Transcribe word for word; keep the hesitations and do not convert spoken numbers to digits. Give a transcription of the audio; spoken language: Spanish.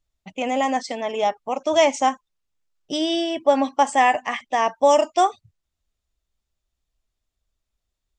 tiene la nacionalidad portuguesa y podemos pasar hasta Porto.